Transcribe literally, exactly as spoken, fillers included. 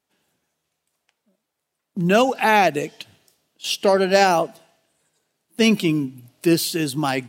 No addict started out thinking, this is my